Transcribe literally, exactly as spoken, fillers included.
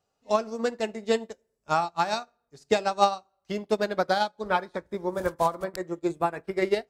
All women contingent आया। इसके अलावा थीम तो मैंने बताया आपको, नारी शक्ति वुमेन एम्पावरमेंट है जो कि इस बार रखी गई है।